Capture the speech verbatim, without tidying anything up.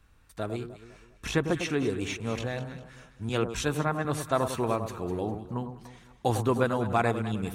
Stavy, přepečlivě vyšňořen, měl přes rameno staroslovanskou loutnu, ozdobenou barevnými